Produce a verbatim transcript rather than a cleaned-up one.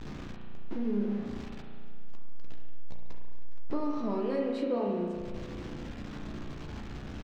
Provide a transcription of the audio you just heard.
嗯。哦，好，那你去吧，我们。